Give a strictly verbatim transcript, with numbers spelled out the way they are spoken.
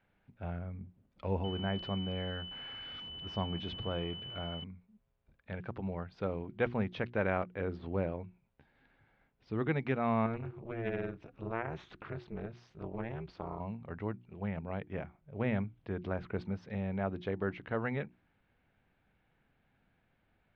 Um, Oh Holy Night's on there, the song we just played, um, and a couple more. So definitely check that out as well. So we're gonna get on with Last Christmas, the Wham song, or George Wham, right? Yeah, Wham did Last Christmas, and now the Jaybirds are covering it.